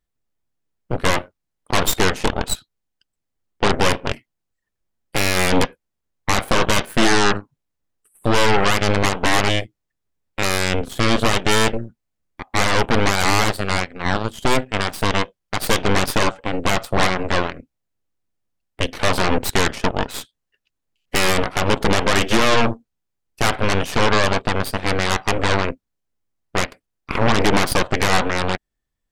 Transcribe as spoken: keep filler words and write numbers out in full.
Okay? I was scared shitless. Point blankly. And I felt that fear flow right into my body. And as soon as I did, I opened my eyes and I acknowledged it. And I said it. I said to myself, and that's why I'm going. Because I'm scared shitless. And I looked at my buddy Joe, tapped him on the shoulder. I looked at him and said, hey man, I'm going. Like, I want to give myself to God, man. Like,